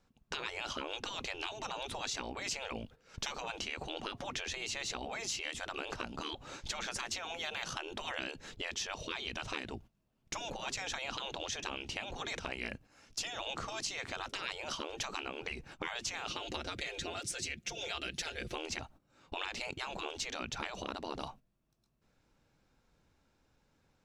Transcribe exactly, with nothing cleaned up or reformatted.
大银行到底能不能做小微金融？这个问题恐怕不只是一些小微企业觉得门槛高，就是在金融业内很多人也持怀疑的态度。中国建设银行董事长田国立坦言，金融科技给了大银行这个能力，而建行把它变成了自己重要的战略方向。我们来听央广记者柴华的报道。